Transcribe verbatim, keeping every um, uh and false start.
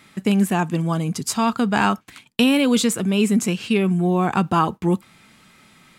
things that I've been wanting to talk about. And it was just amazing to hear more about Brooke